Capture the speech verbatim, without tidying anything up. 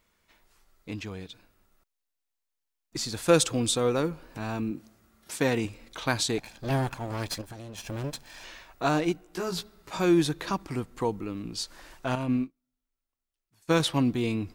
Enjoy it. This is a first horn solo, um, fairly classic. Lyrical writing for the instrument. Uh, it does pose a couple of problems. Um, the first one being